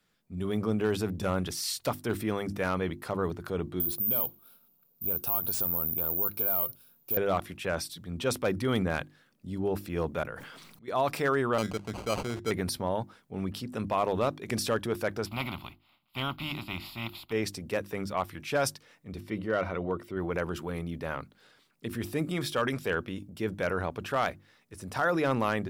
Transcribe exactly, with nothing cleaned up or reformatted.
New Englanders have done, just stuff their feelings down, maybe cover it with a coat of booze. No. You got to talk to someone. You got to work it out, get it off your chest. And just by doing that, you will feel better. We all carry around big and small. When we keep them bottled up, it can start to affect us negatively. Therapy is a safe space to get things off your chest and to figure out how to work through whatever's weighing you down. If you're thinking of starting therapy, give BetterHelp a try. It's entirely online,